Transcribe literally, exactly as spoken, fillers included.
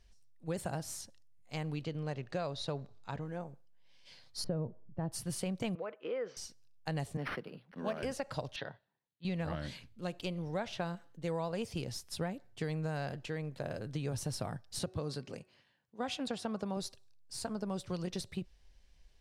with us and we didn't let it go. So I don't know. So that's the same thing. What is an ethnicity? Right. What is a culture? You know, right. Like in Russia, they were all atheists, right? During the during the, the U S S R, supposedly. Russians are some of the most some of the most religious people